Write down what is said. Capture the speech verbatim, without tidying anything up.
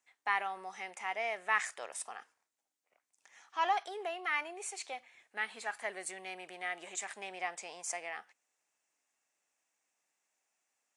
برام مهمتره وقت درست کنم. حالا این به این معنی نیستش که من هیچ وقت تلویزیون نمیبینم یا هیچ وقت نمیرم توی اینستاگرام.